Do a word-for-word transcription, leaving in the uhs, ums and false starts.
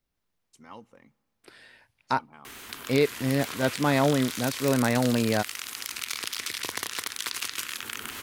smell thing. Somehow. Uh, it. Yeah, that's my only. That's really my only. Uh,